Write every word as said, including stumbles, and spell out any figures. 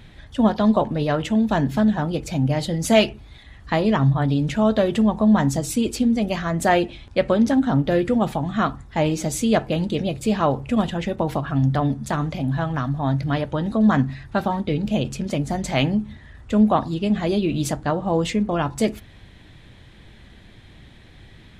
中國當局未有充分分享疫情嘅信息。喺南韓年初對中國公民實施簽證嘅限制，日本增強對中國訪客喺實施入境檢疫之後，中國採取報復行動，暫停向南韓同埋日本公民發放短期簽證申請。中國已經喺一月二十九號宣布立即